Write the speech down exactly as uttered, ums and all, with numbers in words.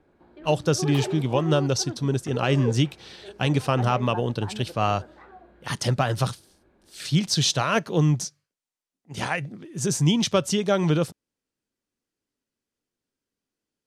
Auch, dass sie dieses Spiel gewonnen haben, dass sie zumindest ihren eigenen Sieg eingefahren haben, aber unter dem Strich war ja, Tampa einfach viel zu stark und ja, es ist nie ein Spaziergang. Wir dürfen